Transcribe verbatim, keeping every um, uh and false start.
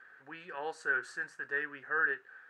we also, since the day we heard it,